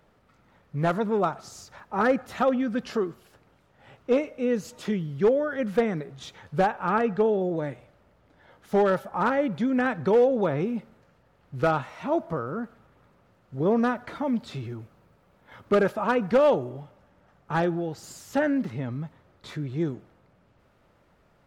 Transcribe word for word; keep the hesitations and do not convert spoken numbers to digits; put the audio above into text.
Nevertheless, I tell you the truth. It is to your advantage that I go away. For if I do not go away, the Helper will not come to you. But if I go, I will send him to you.